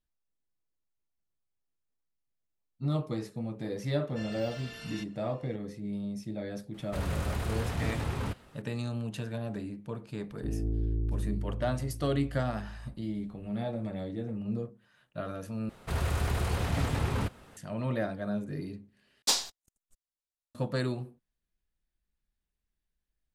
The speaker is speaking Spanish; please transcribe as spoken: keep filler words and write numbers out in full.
No, pues como te decía, pues no la había vi- visitado, pero sí, sí la había escuchado. La verdad, pues es que he tenido muchas ganas de ir porque, pues, por su importancia histórica y como una de las maravillas del mundo, la verdad es un, a uno le dan ganas de ir. Conozco Perú,